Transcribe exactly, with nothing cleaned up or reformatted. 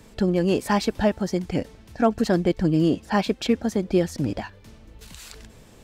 대통령이 사십팔 퍼센트, 트럼프 전 대통령이 사십칠 퍼센트였습니다.